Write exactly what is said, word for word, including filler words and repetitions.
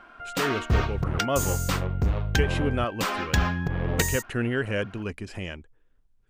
stereoscope over her muzzle, yet she would not look through it, but kept turning her head to lick his hand.